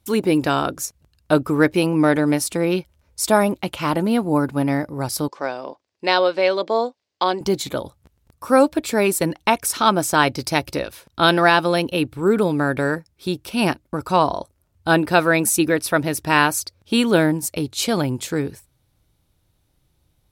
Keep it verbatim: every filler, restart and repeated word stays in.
Sleeping Dogs, a gripping murder mystery starring Academy Award winner Russell Crowe. Now available on digital. Crowe portrays an ex-homicide detective, unraveling a brutal murder he can't recall. Uncovering secrets from his past, he learns a chilling truth.